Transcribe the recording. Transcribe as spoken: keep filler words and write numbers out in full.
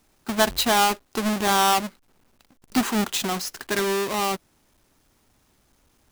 Verča tomu dá tu funkčnosť, ktorú